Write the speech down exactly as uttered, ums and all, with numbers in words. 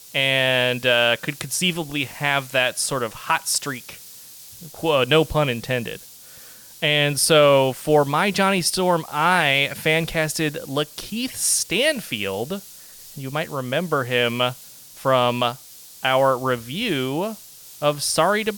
and uh, could conceivably have that sort of hot streak, no pun intended. And so for my Johnny Storm, I fan-casted Lakeith Stanfield. You might remember him from our review of Sorry to